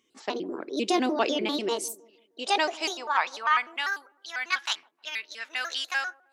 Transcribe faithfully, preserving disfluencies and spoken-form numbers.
anymore. You don't know what your name is. You don't know who you are. You are no, you're nothing. You're, you have no ego.